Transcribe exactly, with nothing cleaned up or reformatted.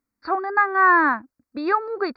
सावनो नाङा। बेयाव मुगै